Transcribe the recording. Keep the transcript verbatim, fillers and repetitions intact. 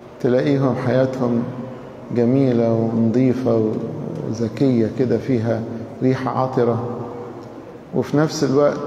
تلاقيهم حياتهم جميلة ونظيفة وذكية كده، فيها ريحة عطرة، وفي نفس الوقت